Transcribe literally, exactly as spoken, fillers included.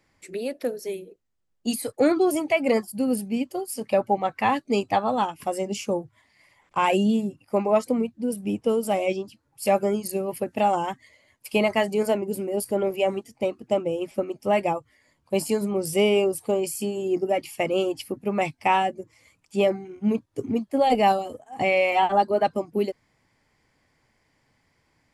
Os Beatles e. Isso, um dos integrantes dos Beatles, que é o Paul McCartney, estava lá fazendo show. Aí, como eu gosto muito dos Beatles, aí a gente se organizou, foi pra lá. Fiquei na casa de uns amigos meus que eu não via há muito tempo também, foi muito legal. Conheci uns museus, conheci lugar diferente, fui pro mercado, tinha muito, muito legal. É, a Lagoa da Pampulha